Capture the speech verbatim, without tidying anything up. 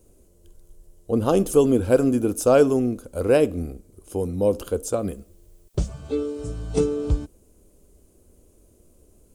Und heint will mir hören die Erzählung Regen von Mordechai Zanin.